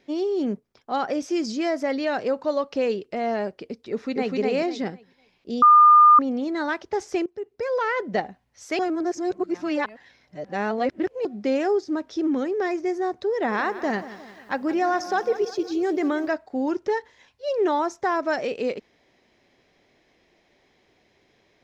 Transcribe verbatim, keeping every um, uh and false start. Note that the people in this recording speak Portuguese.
Sim, ó, esses dias ali, ó, eu coloquei, é, que- eu fui na igreja e a menina lá que tá sempre pelada, sem imundação porque fui a... Ela, meu Deus, mas que mãe mais desnaturada. A guria lá só de vestidinho de manga curta e nós tava, e- e-